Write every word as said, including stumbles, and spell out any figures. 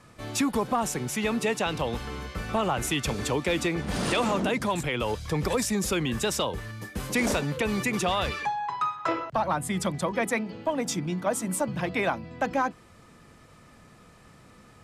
超過八成試飲者贊同巴蘭氏蟲草雞精有效抵抗疲勞同改善睡眠質素，精神更精彩。白蘭氏蟲草雞精幫你全面改善身體機能，特價。